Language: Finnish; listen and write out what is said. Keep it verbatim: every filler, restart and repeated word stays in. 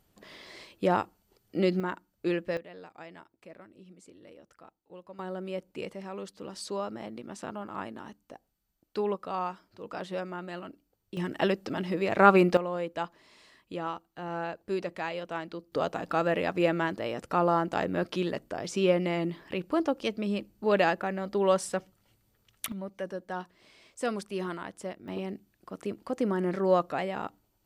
Ja nyt mä ylpeydellä aina kerron ihmisille, jotka ulkomailla miettii, että he haluaisivat tulla Suomeen, niin mä sanon aina, että tulkaa, tulkaa syömään. Meillä on ihan älyttömän hyviä ravintoloita ja ää, pyytäkää jotain tuttua tai kaveria viemään teidät kalaan tai mökille tai sieneen, riippuen toki, että mihin vuoden aikaan ne on tulossa. Mutta tota, se on musta ihanaa, että se meidän koti, kotimainen ruoka ja